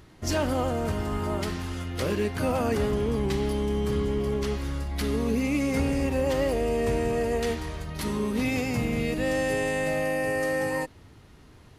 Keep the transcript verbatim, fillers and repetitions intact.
जहां पर कायम तू ही रे, तू ही